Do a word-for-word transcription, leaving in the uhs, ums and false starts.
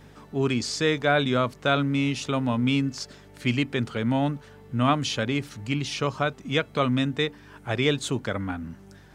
אורי סגל, יואב תלמי, שלמה מינץ, Philippe Entremont, Noam Sharif, Gil Shohat y actualmente Ariel Zuckerman.